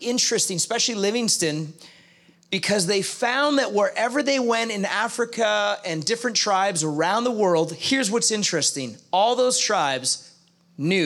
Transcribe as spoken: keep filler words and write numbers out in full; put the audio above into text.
interesting, especially Livingston, because they found that wherever they went in Africa and different tribes around the world, here's what's interesting. All those tribes knew